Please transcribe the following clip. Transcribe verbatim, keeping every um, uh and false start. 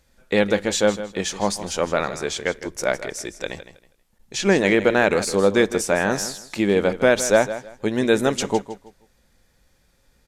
érdekesebb és hasznosabb elemzéseket tudsz elkészíteni. És lényegében erről szól a data science, kivéve persze, hogy mindez nem csak ok-